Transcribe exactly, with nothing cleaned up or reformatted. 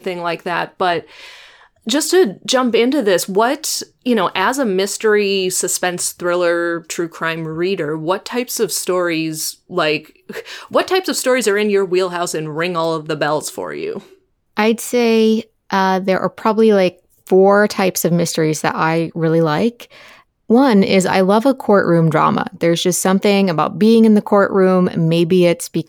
thing like that. But just to jump into this, what, you know, as a mystery, suspense, thriller, true crime reader, what types of stories, like, what types of stories are in your wheelhouse and ring all of the bells for you? I'd say uh, there are probably like four types of mysteries that I really like. One is I love a courtroom drama. There's just something about being in the courtroom. Maybe it's be-